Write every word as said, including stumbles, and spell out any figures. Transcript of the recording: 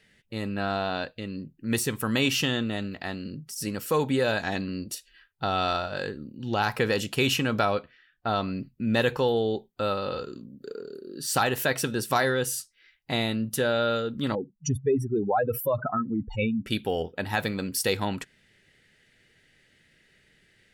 in uh, in misinformation and and xenophobia and uh, lack of education about um, medical uh, side effects of this virus. And, uh, you know, just basically, why the fuck aren't we paying people and having them stay home?